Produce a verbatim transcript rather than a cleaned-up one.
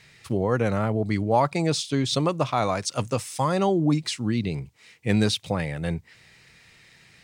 Ward and I will be walking us through some of the highlights of the final week's reading in this plan. And